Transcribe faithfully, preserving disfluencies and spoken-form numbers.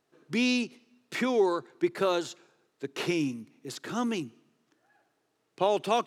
Be pure because the King is coming. Paul talked